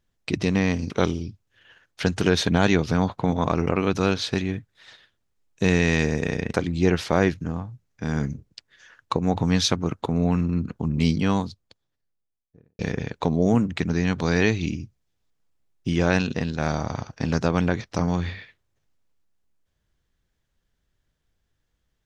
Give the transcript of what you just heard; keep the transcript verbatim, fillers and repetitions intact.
que tiene al, frente a los escenarios. Vemos como a lo largo de toda la serie eh, tal Gear cinco, ¿no? Em, cómo comienza por como un, un niño eh, común que no tiene poderes y, y ya en, en la, en la etapa en la que estamos